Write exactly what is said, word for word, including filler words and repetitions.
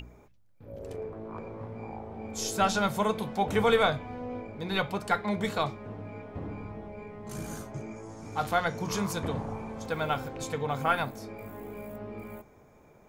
Сега ще ме фърнат от покрива ли, бе? Миналия път как ме убиха? А това е ме кученцето. Ще, ме нах... ще го нахранят.